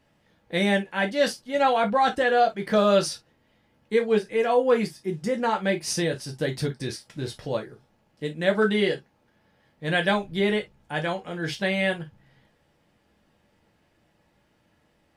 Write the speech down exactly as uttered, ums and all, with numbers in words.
And I just, you know, I brought that up because it was, it always, it did not make sense that they took this, this player. It never did. And I don't get it. I don't understand.